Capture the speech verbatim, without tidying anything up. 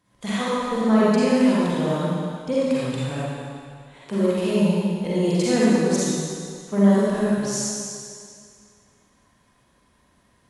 The help that my dear Doctor Long did come to her, though it came in the eternal wisdom for another purpose.